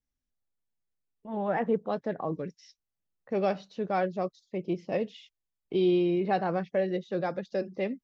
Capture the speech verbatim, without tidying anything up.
O Harry Potter Hogwarts, que eu gosto de jogar jogos de feiticeiros e já estava à espera deste jogo há bastante tempo.